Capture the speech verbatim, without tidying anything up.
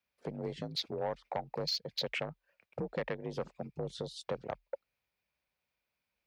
Invasions, wars, conquests, et cetera, two categories of composers developed.